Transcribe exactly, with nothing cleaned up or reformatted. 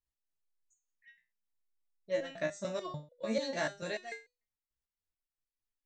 いや、なんかその親がどれだけ